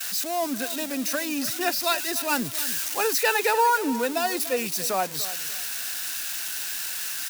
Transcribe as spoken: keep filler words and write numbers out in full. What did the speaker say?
Swarms that live in trees just like this one. What is going to go on when those bees decide to...